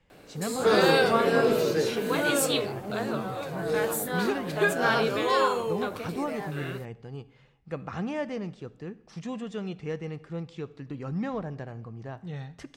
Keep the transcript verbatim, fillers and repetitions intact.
When is he? Oh, that's not, that's not even. 너무 okay. 과도하게 분열되냐 했더니, 그러니까 망해야 되는 기업들, 구조조정이 돼야 되는 그런 기업들도 연명을 한다라는 겁니다. 예. 특히